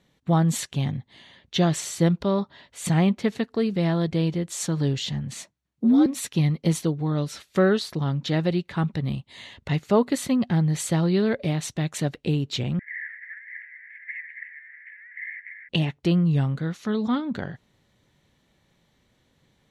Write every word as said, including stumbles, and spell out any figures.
OneSkin. Just simple, scientifically validated solutions. OneSkin is the world's first longevity company. By focusing on the cellular aspects of aging, acting younger for longer.